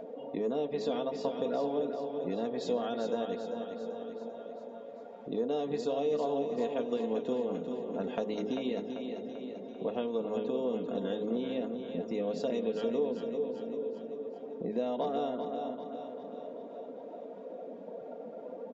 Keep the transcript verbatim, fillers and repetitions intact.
ينافس على الصف الأول، ينافس على ذلك، ينافس غيره في حفظ المتون الحديثية وحفظ المتون العلمية التي هي وسائل العلوم. إذا رأى